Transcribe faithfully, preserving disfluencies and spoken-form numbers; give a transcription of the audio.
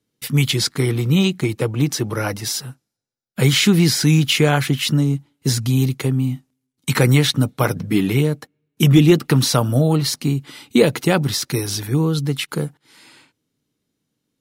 арифметическая линейка и таблицы Брадиса. А еще весы чашечные с гирьками. И, конечно, партбилет, и билет комсомольский, и октябрьская звездочка.